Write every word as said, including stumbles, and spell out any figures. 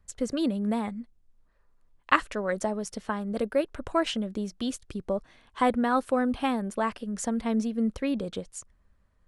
his meaning then. Afterwards I was to find that a great proportion of these beast people had malformed hands lacking sometimes even three digits.